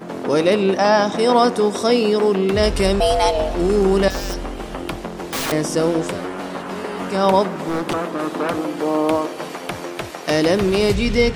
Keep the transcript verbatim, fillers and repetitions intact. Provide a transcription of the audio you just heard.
وللآخرة خير لك من الأولى سوف يعطيك ربك فترضى ألم يجدك